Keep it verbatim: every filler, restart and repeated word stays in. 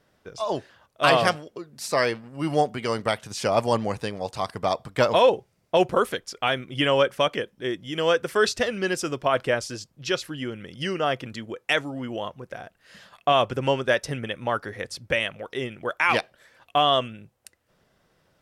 This. Oh, um, I have. Sorry, we won't be going back to the show. I have one more thing we'll talk about. But go. Oh, oh, perfect. I'm. You know what? Fuck it. it. You know what? The first ten minutes of the podcast is just for you and me. You and I can do whatever we want with that. Uh, but the moment that ten minute marker hits, bam, we're in. We're out. Yeah. Um.